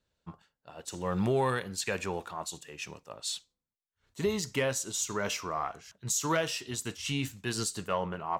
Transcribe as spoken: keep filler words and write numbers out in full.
uh, to learn more and schedule a consultation with us. Today's guest is Suresh Raj, and Suresh is the Chief Business Development Officer